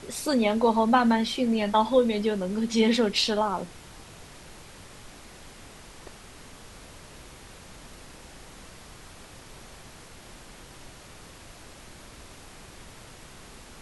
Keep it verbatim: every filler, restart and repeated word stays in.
四年过后慢慢训练，到后面就能够接受吃辣了。